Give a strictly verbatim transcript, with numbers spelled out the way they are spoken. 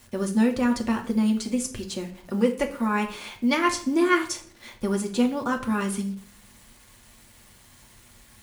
There was no doubt about the name to this picture, and with the cry, "Nat! Nat!" there was a general uprising.